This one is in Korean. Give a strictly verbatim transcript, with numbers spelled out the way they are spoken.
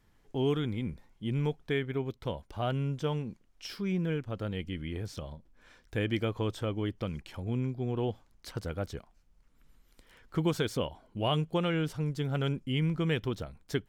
어른인 인목대비로부터 반정 추인을 받아내기 위해서 대비가 거처하고 있던 경운궁으로 찾아가죠. 그곳에서 왕권을 상징하는 임금의 도장, 즉